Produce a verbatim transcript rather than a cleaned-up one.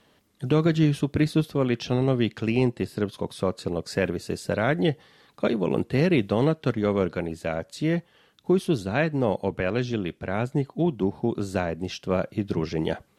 Događaju su prisustvovali članovi i klijenti Srpskog socijalnog servisa i saradnje, kao i volonteri i donatori ove organizacije, koji su zajedno obeležili praznik u duhu zajedništva i druženja.